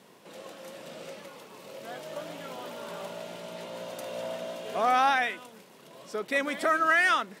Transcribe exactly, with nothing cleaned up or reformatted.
All right, so can we turn around?